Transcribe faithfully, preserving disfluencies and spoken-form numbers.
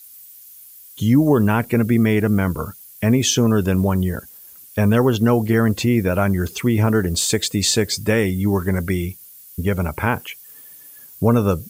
You were not going to be made a member any sooner than one year. And there was no guarantee that on your three hundred sixty-sixth day, you were going to be given a patch. One of the